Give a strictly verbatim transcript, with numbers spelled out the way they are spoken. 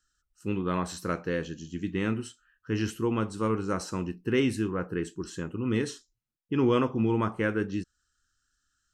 fundo da nossa estratégia de dividendos, registrou uma desvalorização de três vírgula três por cento no mês e no ano acumula uma queda de